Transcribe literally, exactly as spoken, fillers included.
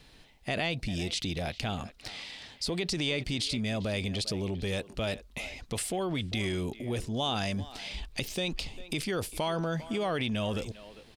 at ag p h d dot com. So we'll get to the Ag PhD mailbag in just a little bit, but before we do, with lime, I think if you're a farmer, you already know that